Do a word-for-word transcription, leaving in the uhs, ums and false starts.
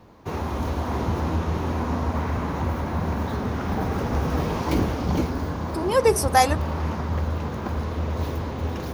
তুমিও দেখছো তাইলে?